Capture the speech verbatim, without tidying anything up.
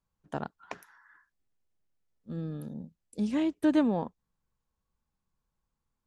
たら。うん。意外とでも、